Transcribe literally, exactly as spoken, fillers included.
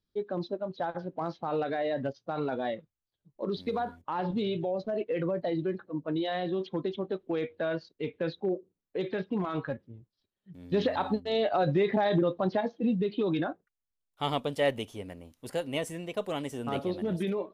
ये कम से कम चार से पांच साल लगाए या दस साल लगाए। और उसके बाद हम्म। आज भी बहुत सारी एडवर्टाइजमेंट कंपनियां हैं जो छोटे छोटे को एक्टर्स एक्टर्स को एक्टर्स की मांग करती हैं। जैसे हम्म। आपने अ, देख रहा है विनोद, पंचायत सीरीज देखी होगी ना। हाँ हाँ, पंचायत देखी है मैंने, उसका नया सीजन देखा, पुराने सीजन हाँ, देखे तो हैं मैंने उसमें उसके। विनोद